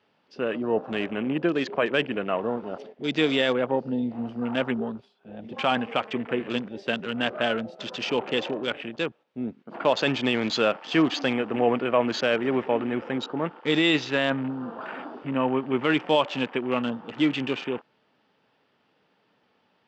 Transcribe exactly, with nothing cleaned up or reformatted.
uh, your open evening. You do these quite regular now, don't you? We do, yeah. We have open evenings run every month um, to try and attract young people into the centre and their parents, just to showcase what we actually do. Mm. Of course, engineering's a huge thing at the moment around this area with all the new things coming. It is. Um, you know, we're, we're very fortunate that we're on a, a huge industrial